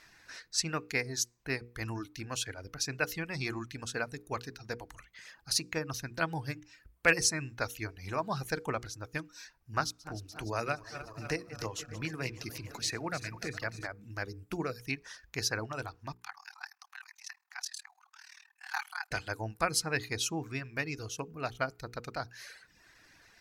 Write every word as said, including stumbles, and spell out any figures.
sino que este penúltimo será de presentaciones y el último será de cuartetas de popurrí. Así que nos centramos en presentaciones y lo vamos a hacer con la presentación más puntuada de dos mil veinticinco y seguramente ya me, me aventuro a decir que será una de las más parodiadas en dos mil veintiséis, casi seguro. Las ratas, la comparsa de Jesús, bienvenidos, somos las ratas, ta, ta, ta.